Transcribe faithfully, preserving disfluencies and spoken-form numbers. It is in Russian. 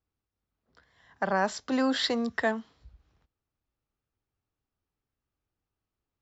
раз плюшенька